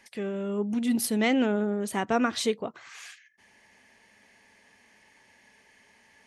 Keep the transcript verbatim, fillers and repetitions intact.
Parce qu'au bout d'une semaine, heu, ça a pas marché, quoi.